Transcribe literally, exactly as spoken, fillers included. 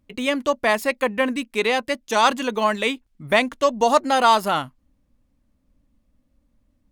A T M ਤੋਂ ਪੈਸੇ ਕੱਢਣ ਦੀ ਕਿਰਿਆ 'ਤੇ ਚਾਰਜ ਲਗਾਉਣ ਲਈ ਬੈਂਕ ਤੋਂ ਬਹੁਤ ਨਾਰਾਜ਼ ਹਾਂ।